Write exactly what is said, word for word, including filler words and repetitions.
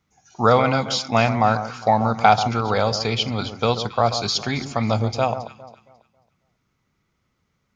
Roanoke's landmark former passenger rail station was built across the street from the hotel.